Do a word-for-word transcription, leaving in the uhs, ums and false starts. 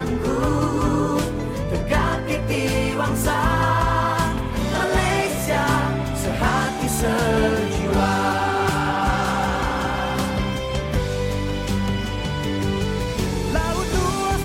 tegak ketiwang sah, Malaysia sehati sejiwa. Laut luas